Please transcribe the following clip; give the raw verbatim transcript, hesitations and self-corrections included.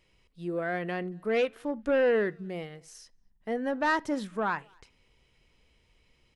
You are an ungrateful bird, miss, and the bat is right.